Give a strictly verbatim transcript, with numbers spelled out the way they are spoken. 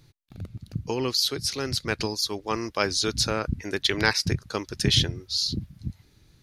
All of Switzerland's medals were won by Sutter in the gymnastics competitions.